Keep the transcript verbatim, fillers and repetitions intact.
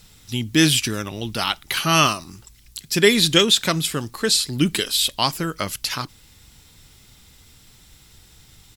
biz journal dot com. Today's dose comes from Chris Lucas, author of Top